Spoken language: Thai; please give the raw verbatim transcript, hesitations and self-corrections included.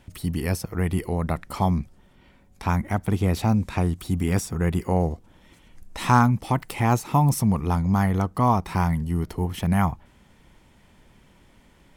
พี บี เอส เรดิโอ ดอท คอม ทางแอปพลิเคชันไทย พี บี เอส Radio ทางพอดแคสต์ห้องสมุดหลังไมค์แล้วก็ทาง YouTube Channel